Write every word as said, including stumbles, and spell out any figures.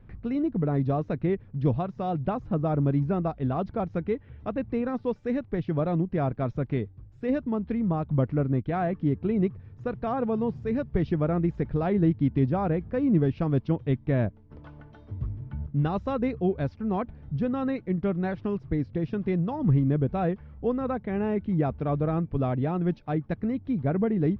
Clinic बनाई जा सके जो हर साल दस हज़ार मरीजों का इलाज कर सके और तेरह सौ सेहत पेशेवरों को तैयार कर सके। सेहत मंत्री मार्क बटलर ने कहा है कि यह क्लिनिक सरकार वालों सेहत पेशेवरों की सिखलाई लई कीते जा रहे कई निवेशों विचों एक है। नासा दे ओ एस्ट्रोनॉट जिन्हां ने इंटरनेशनल स्पेस स्टेशन ते नौ महीने बिताए, उन्हां दा कहना है कि यात्रा दौरान पुलाड़ियान विच आई तकनीकी गड़बड़ी लई